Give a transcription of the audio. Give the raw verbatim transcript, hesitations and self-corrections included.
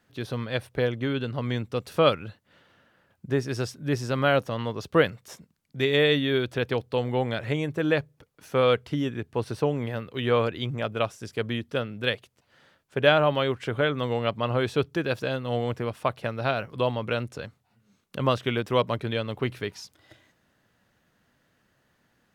ju som F P L-guden har myntat förr. This is, a, this is a marathon, not a sprint. Det är ju trettioåtta omgångar. Häng inte läpp för tidigt på säsongen och gör inga drastiska byten direkt. För där har man gjort sig själv någon gång att man har ju suttit efter en omgång till vad fuck hände här? Och då har man bränt sig. Man skulle tro att man kunde göra någon quick fix.